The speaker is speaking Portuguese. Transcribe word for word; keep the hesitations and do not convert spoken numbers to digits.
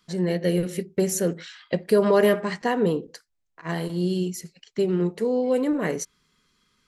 né? Daí eu fico pensando, é porque eu moro em apartamento. Aí, você vê que tem muito animais.